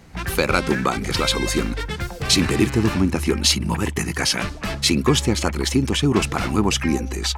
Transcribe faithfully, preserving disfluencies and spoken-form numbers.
Ferratum Bank es la solución. Sin pedirte documentación, sin moverte de casa. Sin coste hasta trescientos euros para nuevos clientes.